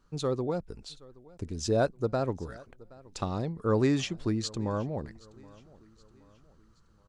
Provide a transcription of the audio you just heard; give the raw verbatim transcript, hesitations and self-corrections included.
are the weapons. The Gazette, the battleground. Time, early as you please tomorrow morning.